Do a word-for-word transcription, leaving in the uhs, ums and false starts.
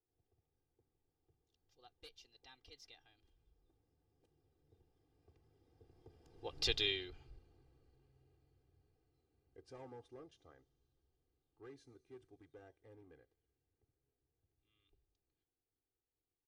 Before that bitch and the damn kids get home. What to do? It's almost lunchtime. Grace and the kids will be back any minute.